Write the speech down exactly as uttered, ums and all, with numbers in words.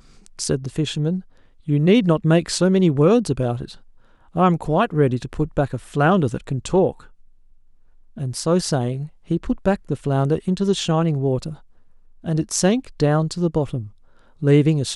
said the fisherman. "You need not make so many words about it. I am quite ready to put back a flounder that can talk." And so saying, he put back the flounder into the shining water, and it sank down to the bottom, leaving a